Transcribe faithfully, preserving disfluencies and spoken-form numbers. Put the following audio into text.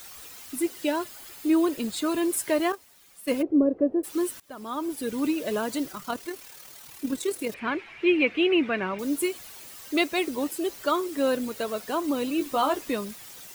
زِ کیٛاہ میون انشورنس کریا صحت مرکزس منٛز تمام ضروری علاجن احاطہٕ؟ بہٕ چھس یژھان یہ یقینی بناون ز مےٚ پیٹھ گوٚژھ نہٕ کانٛہہ غٲر متوقع مٲلی بار پیوٚن۔